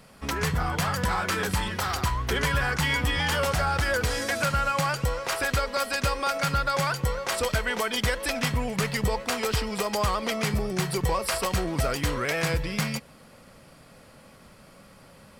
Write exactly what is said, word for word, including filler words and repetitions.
So everybody get in the groove, make you buckle your shoes. I'm on me mood to bust some moves. Are you ready?